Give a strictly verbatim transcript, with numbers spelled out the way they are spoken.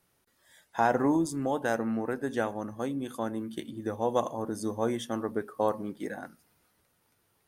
هر روز ما در مورد جوان‌هایی می‌خوانیم که ایده‌ها و آرزوهایشان را به کار می‌گیرند.